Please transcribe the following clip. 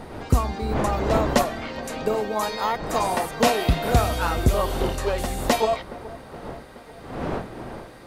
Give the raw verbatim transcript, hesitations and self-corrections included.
Come be my lover, the one I call boo. Girl, I love the way you fuck.